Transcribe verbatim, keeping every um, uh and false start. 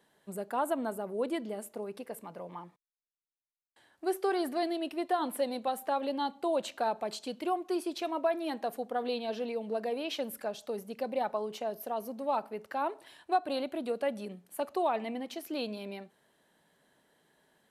заказом на заводе для стройки космодрома. В истории с двойными квитанциями поставлена точка. Почти трем тысячам абонентов управления жильем Благовещенска, что с декабря получают сразу два квитка, в апреле придет один с актуальными начислениями.